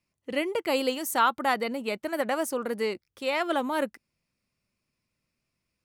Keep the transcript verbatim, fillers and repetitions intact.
ரெண்டு கையிலயும் சாப்பிடாதேன்னு எத்தன தடவ சொல்றது, கேவலமா இருக்கு.